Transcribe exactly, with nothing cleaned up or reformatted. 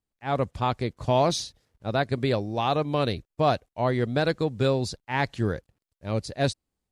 out-of-pocket costs. Now, that can be a lot of money, but are your medical bills accurate? Now, it's estimated